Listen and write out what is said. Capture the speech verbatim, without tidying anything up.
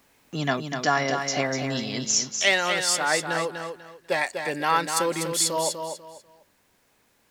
you know, you know dietary, dietary needs. needs. And on and a side, side note, note, that, that the non-sodium salt, salt